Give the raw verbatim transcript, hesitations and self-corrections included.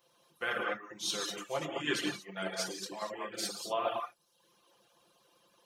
veteran who served twenty years with the United States Army in the supply